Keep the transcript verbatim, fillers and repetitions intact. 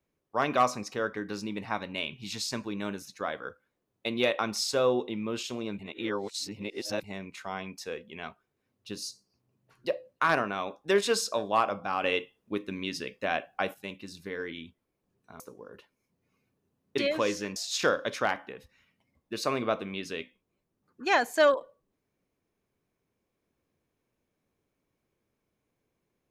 Ryan Gosling's character doesn't even have a name. He's just simply known as the driver. And yet I'm so emotionally in the ear is at him trying to, you know, just, I don't know. There's just a lot about it with the music that I think is very, uh, what's the word? It Div. plays in, sure, attractive. There's something about the music. Yeah, so